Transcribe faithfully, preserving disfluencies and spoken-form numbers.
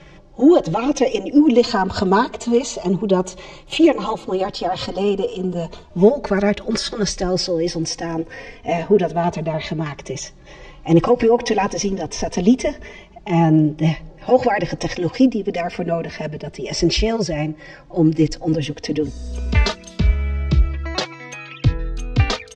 hoe het water in uw lichaam gemaakt is en hoe dat vier komma vijf miljard jaar geleden in de wolk waaruit ons zonnestelsel is ontstaan, eh, hoe dat water daar gemaakt is. En ik hoop u ook te laten zien dat satellieten en de hoogwaardige technologie die we daarvoor nodig hebben, dat die essentieel zijn om dit onderzoek te doen.